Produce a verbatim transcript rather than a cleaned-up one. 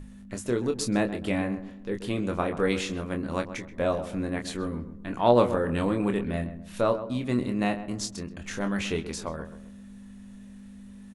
As their lips met again, there came the vibration of an electric bell from the next room, and Oliver, knowing what it meant, felt even in that instant a tremor shake his heart.